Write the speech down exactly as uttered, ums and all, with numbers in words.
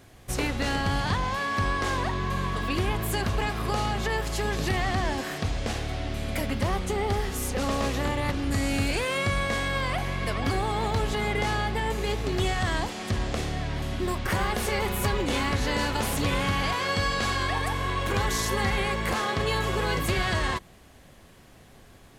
Тебя в лицах прохожих чужих, когда ты все же родные, давно уже рядом ведь нет, но катится мне же во след прошлое камнем в груди.